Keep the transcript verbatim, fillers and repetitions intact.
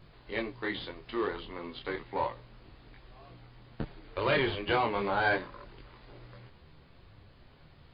increase in tourism in the state of Florida. Well, ladies and gentlemen, I